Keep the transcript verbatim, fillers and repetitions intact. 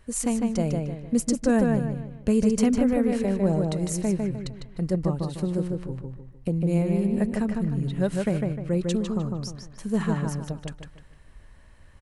The same day, Mister Burnley bade a temporary farewell to his favourite and departed for Liverpool, and Marian accompanied her friend Rachel Holmes to the house of Doctor